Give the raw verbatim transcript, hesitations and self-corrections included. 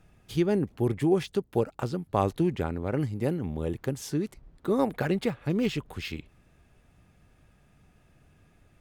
ہیوین پرجوش تہٕ پرعزم پالتو جانورن ہٕنٛدٮ۪ن مٲلکن سۭتۍ کٲم کرٕنۍ چھےٚ ہمیشہٕ خوشی۔